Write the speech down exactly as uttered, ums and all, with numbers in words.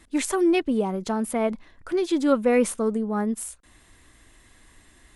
You're so nippy at it, John said. Couldn't you do it very slowly once?